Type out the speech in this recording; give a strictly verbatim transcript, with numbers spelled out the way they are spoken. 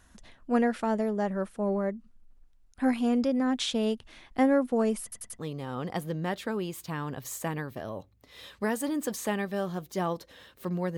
when her father led her forward. Her hand did not shake, and her voice known as the Metro East town of Centerville. Residents of Centerville have dealt for more than